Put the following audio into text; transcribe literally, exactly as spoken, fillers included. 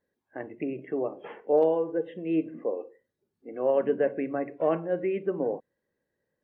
and be to us all that's needful, in order that we might honour thee the more.